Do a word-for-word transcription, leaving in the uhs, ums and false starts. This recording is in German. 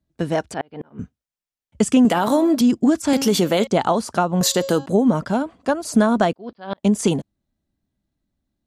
Wettbewerb teilgenommen. Es ging darum, die urzeitliche Welt der Ausgrabungsstätte Bromaca, ganz nah bei Gotha, in Szene